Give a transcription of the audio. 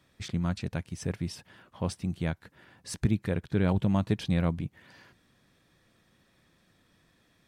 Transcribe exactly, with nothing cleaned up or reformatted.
Jeśli macie taki serwis hosting jak Spreaker, który automatycznie robi